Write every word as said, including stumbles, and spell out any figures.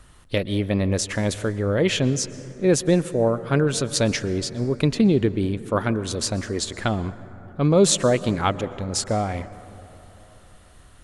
Yet even in its transfigurations, it has been for hundreds of centuries and will continue to be for hundreds of centuries to come, a most striking object in the sky.